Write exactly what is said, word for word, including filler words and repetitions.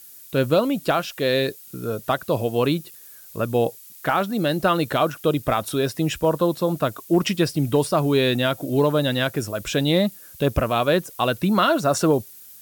To je veľmi ťažké takto hovoriť, lebo každý mentálny coach, ktorý pracuje s tým športovcom, tak určite s ním dosahuje nejakú úroveň a nejaké zlepšenie. To je prvá vec, ale ty máš za sebou